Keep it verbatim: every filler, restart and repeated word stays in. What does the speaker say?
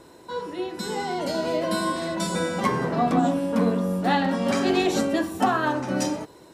Com a força deste fado